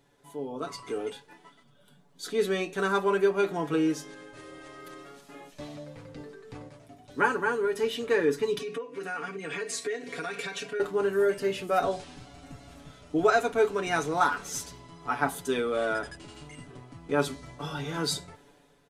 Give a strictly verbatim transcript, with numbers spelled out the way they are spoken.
Four, that's good. Excuse me, can I have one of your Pokemon, please? Round and round the rotation goes. Can you keep up without having your head spin? Can I catch a Pokemon in a rotation battle? Well, whatever Pokemon he has last, I have to, uh... He has... Oh, he has...